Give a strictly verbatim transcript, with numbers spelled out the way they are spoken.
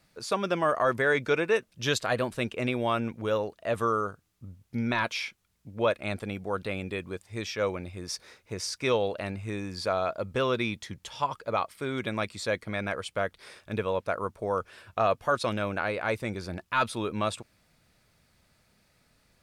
Some of them are, are very good at it. Just I don't think anyone will ever match what Anthony Bourdain did with his show and his his skill and his uh, ability to talk about food and, like you said, command that respect and develop that rapport. Uh, Parts Unknown, I, I think, is an absolute must.